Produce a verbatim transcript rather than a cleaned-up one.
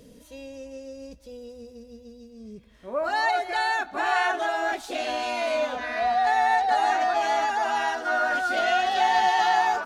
Ой, да получила!